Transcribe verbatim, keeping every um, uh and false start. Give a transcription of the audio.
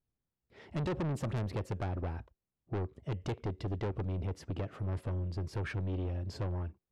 And dopamine sometimes gets a bad rap. We're addicted to the dopamine hits we get from our phones and social media and so on.